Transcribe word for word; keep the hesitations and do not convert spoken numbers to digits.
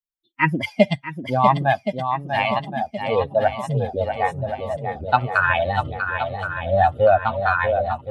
อันยอมแบบยอมแบบแบบใจก็แบบเสียกันต้องตายแล้วต้องตายแล้วเพื่อต้องตายแล้ว